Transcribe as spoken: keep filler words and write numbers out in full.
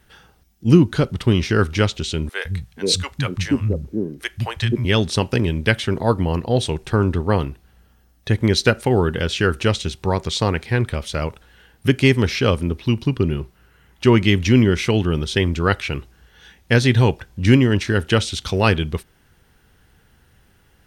Lou cut between Sheriff Justice and Vic and scooped up June. Vic pointed and yelled something, and Dexter and Argmon also turned to run. Taking a step forward as Sheriff Justice brought the sonic handcuffs out, Vic gave him a shove into Plu Plupanu. Joey gave Junior a shoulder in the same direction. As he'd hoped, Junior and Sheriff Justice collided before